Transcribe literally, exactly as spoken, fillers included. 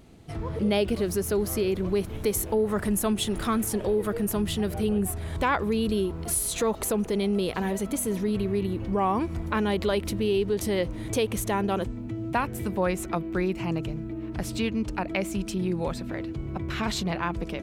Negatives associated with this overconsumption, constant overconsumption of things, that really struck something in me, and I was like, this is really, really wrong, and I'd like to be able to take a stand on it. That's the voice of Breathe Hennigan, a student at S E T U Waterford, a passionate advocate